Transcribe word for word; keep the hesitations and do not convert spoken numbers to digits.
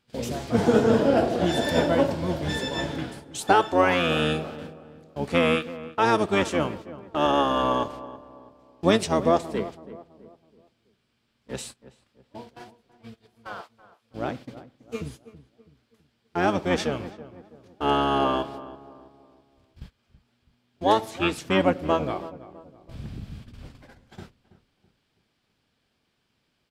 Stop praying. Okay, I have a question. Uh, when's her birthday? Yes. Right? I have a question. Uh, what's his favorite manga?